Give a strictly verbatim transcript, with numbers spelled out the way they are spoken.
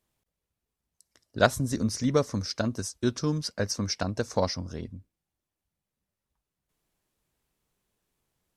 Lassen Sie uns lieber vom Stand des Irrtums als vom Stand der Forschung reden.